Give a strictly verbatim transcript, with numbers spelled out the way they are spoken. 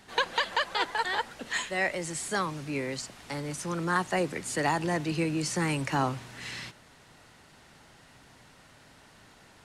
There is a song of yours, and it's one of my favorites that I'd love to hear you sing called